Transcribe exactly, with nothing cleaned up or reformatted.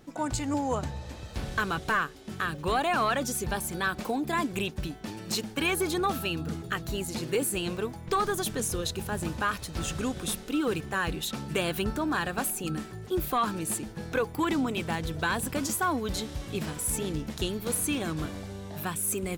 Continua. Amapá, agora é hora de se vacinar contra a gripe. De treze de novembro a quinze de dezembro, todas as pessoas que fazem parte dos grupos prioritários devem tomar a vacina. Informe-se, procure uma unidade básica de saúde e vacine quem você ama. Vacina é